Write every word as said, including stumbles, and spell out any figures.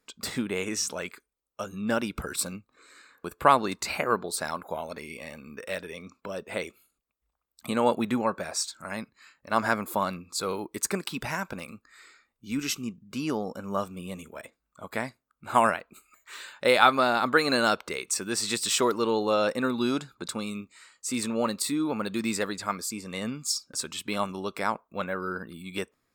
two days like a nutty person with probably terrible sound quality and editing. But hey, you know what? We do our best, right? And I'm having fun, so it's going to keep happening. You just need to deal and love me anyway, okay? All right. Hey, I'm uh, I'm bringing an update. So this is just a short little uh, interlude between season one and two. I'm going to do these every time the season ends, so just be on the lookout whenever you get